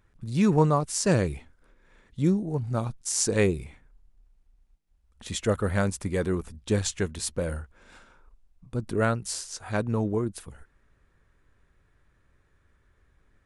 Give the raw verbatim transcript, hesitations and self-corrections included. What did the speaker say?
You will not say. You will not say. She struck her hands together with a gesture of despair, but Durrance had no words for her.